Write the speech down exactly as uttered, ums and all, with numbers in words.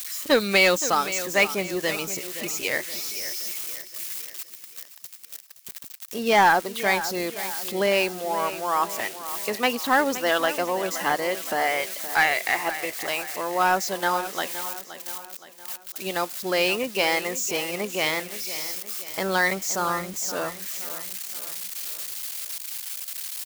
Male songs, because I can do them easier. Yeah, I've been trying to play more more often. Because my guitar was there, like I've always had it, but I, I hadn't been playing for a while, so now I'm like, you know, playing again and singing again and learning songs, so...